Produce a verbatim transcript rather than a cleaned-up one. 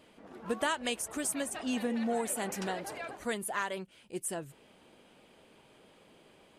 But that makes Christmas even more sentimental, the prince adding, it's a